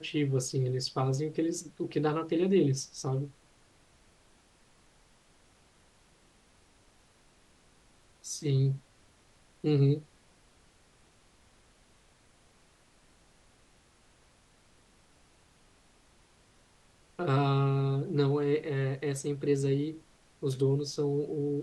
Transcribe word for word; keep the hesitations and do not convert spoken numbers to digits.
ativo, assim, eles fazem o que eles, o que dá na telha deles, sabe? Sim. Uhum. Ah, não, é, é, essa empresa aí, os donos são o,